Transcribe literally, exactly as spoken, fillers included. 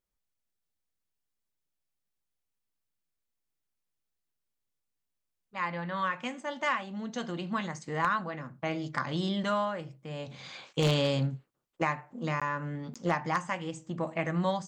Claro, no, acá en Salta hay mucho turismo en la ciudad, bueno, está el Cabildo, este, eh, la, la, mm, la plaza que es tipo hermosa,